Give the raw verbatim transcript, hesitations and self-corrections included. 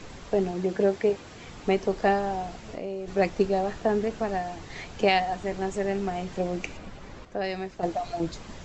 Bueno, yo creo que me toca eh, practicar bastante para que hacer nacer el maestro, porque todavía me falta mucho.